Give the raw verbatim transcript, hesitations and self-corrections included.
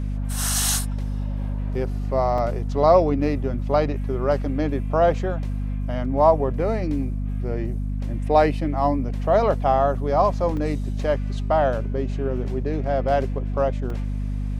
If uh, it's low, we need to inflate it to the recommended pressure. And while we're doing the inflation on the trailer tires, we also need to check the spare to be sure that we do have adequate pressure